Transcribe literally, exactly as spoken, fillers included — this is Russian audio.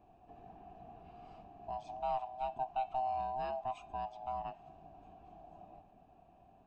А сбер, где купить лампочку от Сбера?